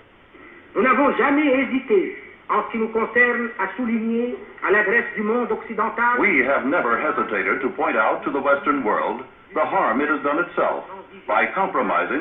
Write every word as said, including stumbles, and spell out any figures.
Nous n'avons jamais hésité, en ce qui nous concerne, à souligner à l'adresse du monde occidental. We have never hesitated to point out to the Western world the harm it has done itself by compromising